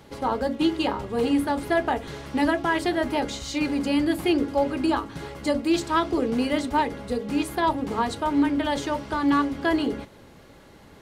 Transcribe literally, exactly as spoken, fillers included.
स्वागत भी किया। वहीं इस अवसर पर नगर पार्षद अध्यक्ष श्री विजेंद्र सिंह कोगडिया, जगदीश ठाकुर, नीरज भट्ट, जगदीश साहू, भाजपा मंडल अशोक कानाकनी,